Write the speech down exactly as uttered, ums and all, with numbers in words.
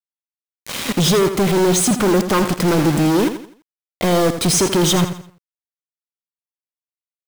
Je te remercie pour le temps que tu m'as dédié. Euh, tu sais que j'aime